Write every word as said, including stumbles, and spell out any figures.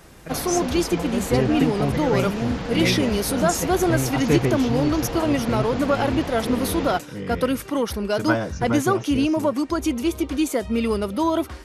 На сумму двести пятьдесят миллионов долларов. Решение суда связано с вердиктом Лондонского международного арбитражного суда, который в прошлом году обязал Керимова выплатить двести пятьдесят миллионов долларов